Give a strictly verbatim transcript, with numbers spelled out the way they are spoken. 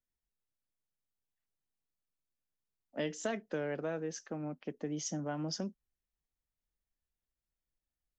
Exacto, ¿verdad? Es como que te dicen, vamos a un